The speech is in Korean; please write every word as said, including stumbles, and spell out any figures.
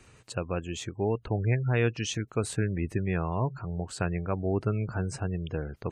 잡아주시고 동행하여 주실 것을 믿으며 강 목사님과 모든 간사님들 또